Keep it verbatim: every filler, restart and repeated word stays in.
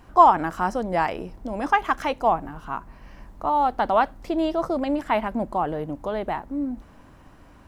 ก่อนนะคะส่วนใหญ่หนูไม่ค่อยทักใครก่อนนะคะก็แต่แต่ว่าที่นี่ก็คือไม่มีใครทักหนูก่อนเลยหนูก็เลยแบบ